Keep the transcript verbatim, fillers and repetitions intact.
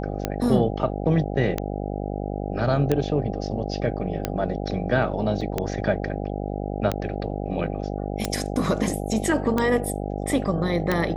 か。それこうパッと見て並んでる商品とその近くにあるマネキンが同じこう世界観になってると思います。えちょっと私実はこの間ついこの間行っ